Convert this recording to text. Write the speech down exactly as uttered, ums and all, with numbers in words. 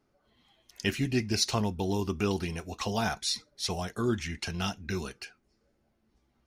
If you dig this tunnel below the building, it will collapse, so I urge you to not do it.